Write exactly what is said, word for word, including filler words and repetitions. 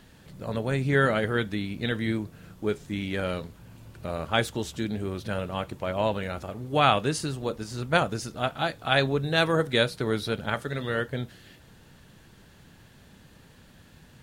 On the way here, I heard the interview with the uh, uh, high school student who was down at Occupy Albany, and I thought, wow, this is what this is about. This is I, I, I would never have guessed there was an African-American